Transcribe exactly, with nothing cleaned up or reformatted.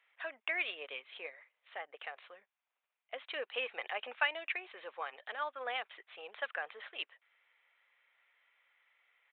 "How dirty it is here," sighed the counselor. "As to a pavement, I can find no traces of one, and all the lamps, it seems, have gone to sleep."